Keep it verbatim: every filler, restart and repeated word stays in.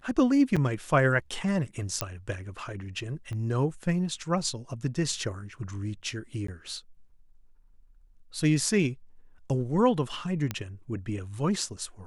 I believe you might fire a cannon inside a bag of hydrogen and no faintest rustle of the discharge would reach your ears. So you see, a world of hydrogen would be a voiceless world.